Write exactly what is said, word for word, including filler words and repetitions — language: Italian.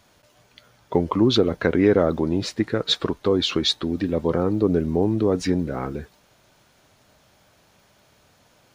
Conclusa la carriera agonistica sfruttò i suoi studi lavorando nel mondo aziendale.